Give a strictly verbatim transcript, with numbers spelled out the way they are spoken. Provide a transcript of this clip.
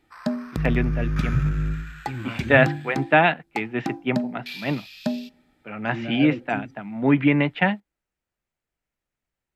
y salió en tal tiempo. Y si te das cuenta que es de ese tiempo más o menos. Pero aún así está, está muy bien hecha.